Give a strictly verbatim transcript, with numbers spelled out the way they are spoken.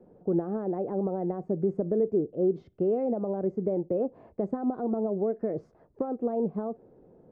Kunahan ay ang mga nasa disability, aged care na mga residente kasama ang mga workers, frontline health